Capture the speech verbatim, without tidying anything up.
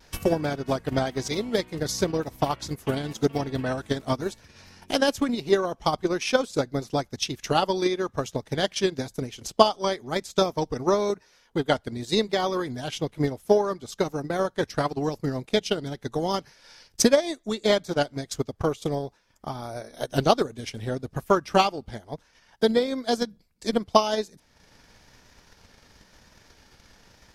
formatted like a magazine, making us similar to Fox and Friends, Good Morning America, and others. And that's when you hear our popular show segments like the Chief Travel Leader, Personal Connection, Destination Spotlight, Right Stuff, Open Road. We've got the Museum Gallery, National Communal Forum, Discover America, Travel the World from Your Own Kitchen. I mean, I could go on. Today, we add to that mix with a personal, uh, another edition here, the Preferred Travel Panel. The name, as it, it implies,